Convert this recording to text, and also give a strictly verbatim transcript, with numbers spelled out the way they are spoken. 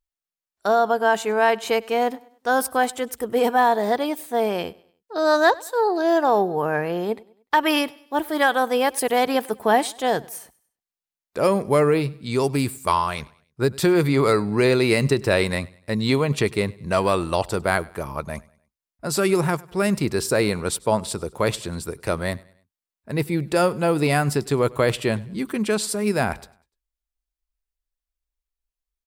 Oh my gosh, you're right, chicken. Those questions could be about anything. Oh, that's a little worried. I mean, what if we don't know the answer to any of the questions? Don't worry, you'll be fine. The two of you are really entertaining, and you and Chicken know a lot about gardening. And so you'll have plenty to say in response to the questions that come in. And if you don't know the answer to a question, you can just say that.